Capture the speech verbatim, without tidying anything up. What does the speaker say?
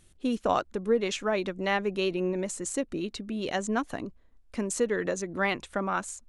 He thought the British right of navigating the Mississippi to be as nothing, considered as a grant from us.